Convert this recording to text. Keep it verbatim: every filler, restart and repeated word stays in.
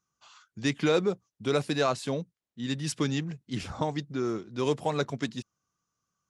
des clubs, de la fédération. Il est disponible, il a envie de, de reprendre la compétition.